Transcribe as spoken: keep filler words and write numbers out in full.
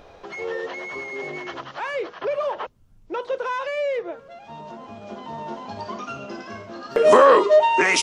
Hey, Ludo! Notre train arrive!